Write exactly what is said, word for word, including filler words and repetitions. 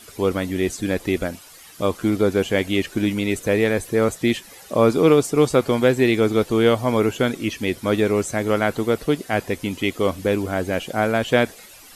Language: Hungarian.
kormánygyűlés szünetében. A külgazdasági és külügyminiszter jelezte azt is, az orosz Rosatom vezérigazgatója hamarosan ismét Magyarországra látogat, hogy áttekintsék a beruházás állását,